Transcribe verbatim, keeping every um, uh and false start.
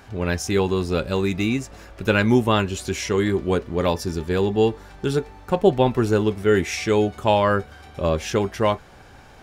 when I see all those uh, L E Ds, but then I move on just to show you what, what else is available. There's a couple bumpers that look very show car, uh, show truck.